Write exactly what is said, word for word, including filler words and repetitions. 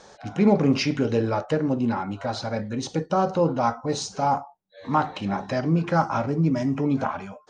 Il primo principio della termodinamica sarebbe rispettato da questa macchina termica a rendimento unitario.